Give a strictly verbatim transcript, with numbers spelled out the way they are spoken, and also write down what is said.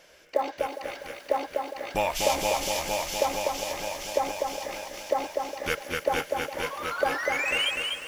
Boss.